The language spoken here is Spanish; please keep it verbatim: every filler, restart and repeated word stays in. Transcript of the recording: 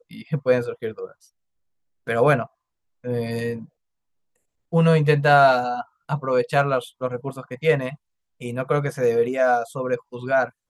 y pueden surgir dudas. Pero bueno, eh, uno intenta aprovechar los, los recursos que tiene y no creo que se debería sobrejuzgar